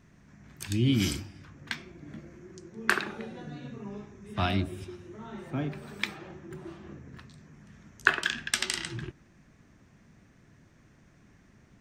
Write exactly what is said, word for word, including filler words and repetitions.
three, five, five,